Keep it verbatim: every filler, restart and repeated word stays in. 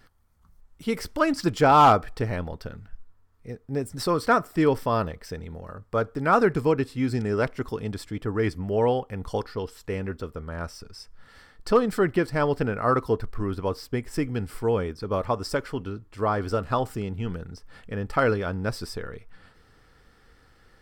he explains the job to Hamilton. It, and it's, so it's not theophonics anymore, but now they're devoted to using the electrical industry to raise moral and cultural standards of the masses. Tillingford gives Hamilton an article to peruse about Sigmund Freud's, about how the sexual drive is unhealthy in humans and entirely unnecessary.